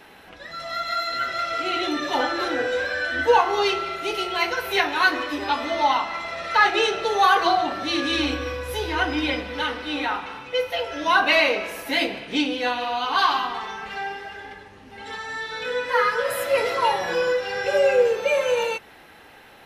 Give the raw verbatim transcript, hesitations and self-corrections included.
天公路，官位已经来到上岸地下外，大面大路依依，下连难行，必定我未成呀。